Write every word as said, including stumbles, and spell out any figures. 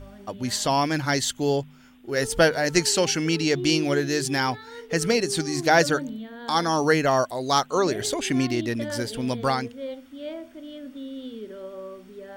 Uh, we saw him in high school. I think social media being what it is now has made it so these guys are on our radar a lot earlier. Social media didn't exist when LeBron